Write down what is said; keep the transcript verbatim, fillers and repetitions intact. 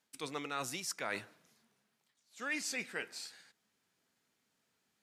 To znamená získaj. Three secrets.